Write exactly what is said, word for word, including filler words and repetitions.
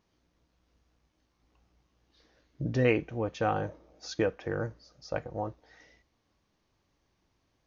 Date, which I skipped here, it's the second one.